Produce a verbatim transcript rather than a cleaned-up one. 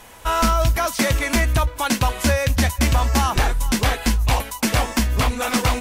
All girls shaking it up and bouncing. Check the bumper. Left, right, up, down, wrong and around.